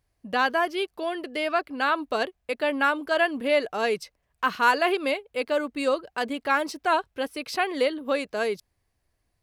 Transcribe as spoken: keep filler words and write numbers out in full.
दादाजी कोण्डदेवक नाम पर एकर नामकरण भेल अछि आ हालहि मे एकर उपयोग अधिकांशतः प्रशिक्षण लेल होइत अछि।